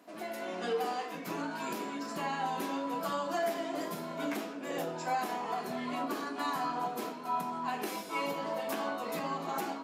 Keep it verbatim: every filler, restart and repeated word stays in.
Like the cookies out of an oven, you will try in my mouth. I can't get enough of your heart.